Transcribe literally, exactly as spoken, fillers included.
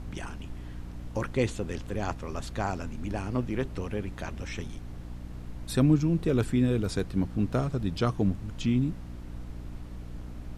piani. Orchestra del Teatro alla Scala di Milano, direttore Riccardo Chailly. Siamo giunti alla fine della settima puntata di Giacomo Puccini,